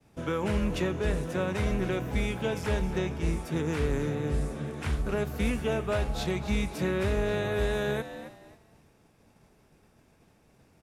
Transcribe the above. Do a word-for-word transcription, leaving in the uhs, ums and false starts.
به اون که بهترین رفیق زندگیته، رفیق بچگیته.